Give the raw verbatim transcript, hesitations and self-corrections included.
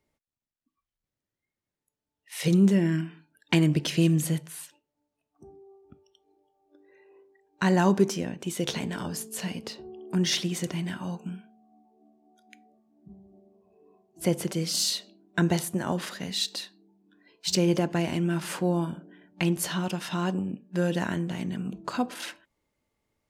Finde einen bequemen Sitz. Erlaube dir diese kleine Auszeit und schließe deine Augen. Setze dich am besten aufrecht. Stell dir dabei einmal vor, ein zarter Faden würde an deinem Kopf